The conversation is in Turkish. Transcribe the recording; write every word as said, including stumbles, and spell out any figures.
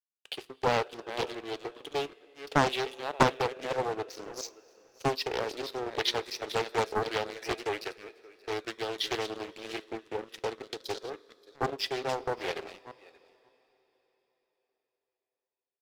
Kesinlikle hayatınızda yürüyecek unutmayın. Tercih etmeyen belki olmalısınız. Sonuç hayatınız doğru başarmışsınız. Belki biraz doğru yani yüksek koyacağız. Böyle bir yanlış şeyler olur. Yüksek koyup yanlış hareket yapacağız. Onun şeyini almam yani.